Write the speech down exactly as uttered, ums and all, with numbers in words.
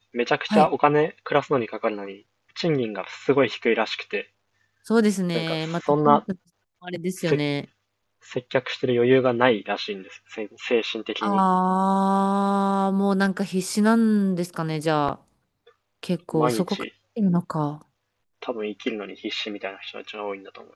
めちゃくちはい。ゃお金暮らすのにかかるのに、賃金がすごい低いらしくて、そうですなんかね。また、そんなあれですよせね。接客してる余裕がないらしいんです。せ精神的に。ああ、もうなんか必死なんですかね、じゃあ。結構そこか毎日、らいるのか。多分生きるのに必死みたいな人たちが多いんだと思う。